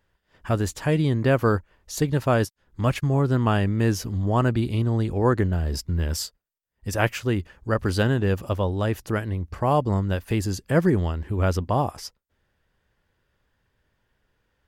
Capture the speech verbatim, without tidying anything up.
how this tidy endeavor signifies much more than my Miz Wannabe Anally Organizedness. It's actually representative of a life-threatening problem that faces everyone who has a boss.